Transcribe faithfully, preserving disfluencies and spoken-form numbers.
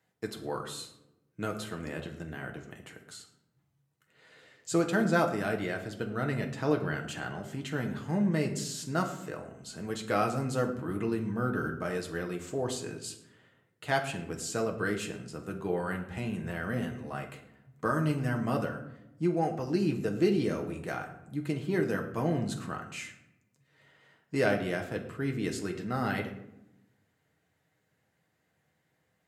It's worse. Notes from the edge of the narrative matrix. So it turns out the I D F has been running a Telegram channel featuring homemade snuff films in which Gazans are brutally murdered by Israeli forces, captioned with celebrations of the gore and pain therein, like, "Burning their mother. You won't believe the video we got. You can hear their bones crunch." The I D F had previously denied